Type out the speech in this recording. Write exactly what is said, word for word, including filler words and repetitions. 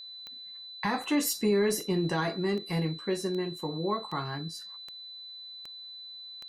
After Speer's indictment and imprisonment for war crimes.